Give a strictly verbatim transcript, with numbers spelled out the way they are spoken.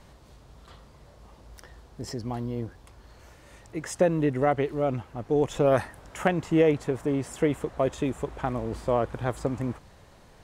This is my new extended rabbit run. I bought uh, twenty-eight of these three foot by two foot panels so I could have something